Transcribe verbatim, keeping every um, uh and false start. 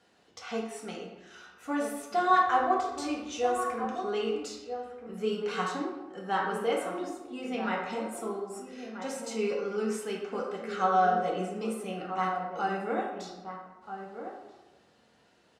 takes me. For a start, I wanted to just complete the pattern that was there. So I'm just using my pencils just to loosely put the colour that is missing back over it.